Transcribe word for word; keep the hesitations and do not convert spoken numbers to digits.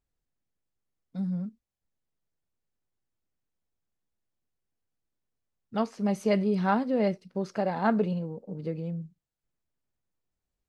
Uhum. Nossa, mas se é de hardware, tipo, os caras abrem o, o videogame.